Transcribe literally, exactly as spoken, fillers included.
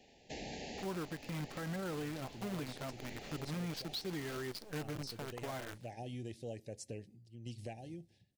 Porter became primarily a holding company for the many subsidiaries Evans so had acquired. Value, they feel like that's their unique value.